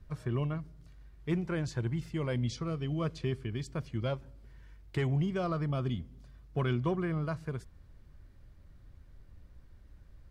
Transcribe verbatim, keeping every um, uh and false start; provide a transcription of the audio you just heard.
Barcelona, entra en servicio la emisora de U H F de esta ciudad, que unida a la de Madrid por el doble enlace